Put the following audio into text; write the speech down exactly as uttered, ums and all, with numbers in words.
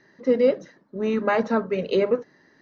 it, we might have been able